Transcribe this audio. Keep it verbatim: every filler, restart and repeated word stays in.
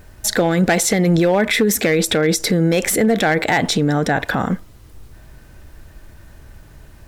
going by sending your true scary stories to mixinthedark at gmail dot com.